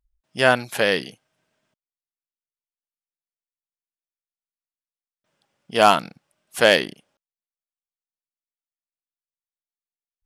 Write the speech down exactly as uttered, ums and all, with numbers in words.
ينفي ينفي